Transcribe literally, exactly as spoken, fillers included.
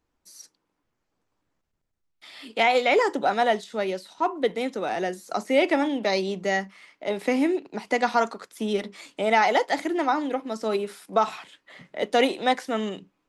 يعني العيلة هتبقى ملل شوية، صحاب الدنيا بتبقى ألذ، أصل هي كمان بعيدة، آآ فاهم، محتاجة حركة كتير، يعني العائلات آخرنا معاهم نروح مصايف، بحر، الطريق maximum